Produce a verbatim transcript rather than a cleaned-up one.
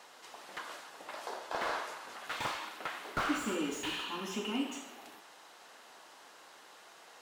This is Equality Gate.